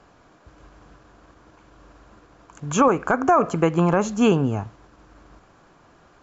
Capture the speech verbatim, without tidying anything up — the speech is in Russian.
джой когда у тебя день рождения